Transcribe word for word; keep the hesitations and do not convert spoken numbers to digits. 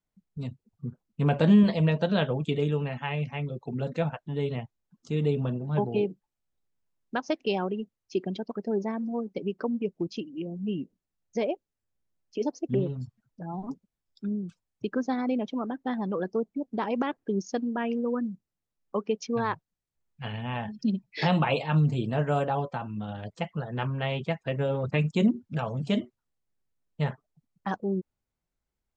Nha. Nhưng mà tính em đang tính là rủ chị đi luôn nè, hai hai người cùng lên kế hoạch đi nè, chứ đi mình cũng hơi buồn. Ok, bác xét kèo đi, chỉ cần cho tôi cái thời gian thôi, tại vì công việc của chị ờ, nghỉ dễ, chị sắp xếp được Ừ. đó. Ừ. Thì cứ ra đi, nói chung là bác ra Hà Nội là tôi tiếp đãi bác từ sân bay luôn, ok chưa À, ạ? à, tháng bảy âm thì nó rơi đâu tầm ờ, chắc là năm nay chắc phải rơi vào tháng chín, đầu tháng chín nha. À ừ,